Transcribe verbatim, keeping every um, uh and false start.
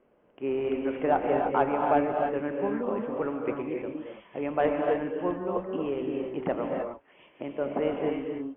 que nos queda, había un barecito en el pueblo, es un pueblo muy pequeñito, había un barecito en el pueblo y, el, y cerró. Entonces, el,